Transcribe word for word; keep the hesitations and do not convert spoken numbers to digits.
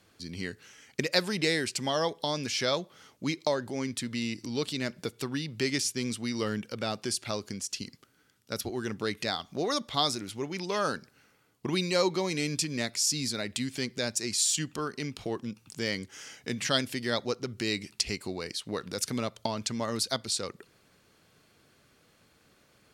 in here. And every day or tomorrow on the show, we are going to be looking at the three biggest things we learned about this Pelicans team. That's what we're going to break down. What were the positives? What did we learn? What do we know going into next season? I do think that's a super important thing, and try and figure out what the big takeaways were. That's coming up on tomorrow's episode.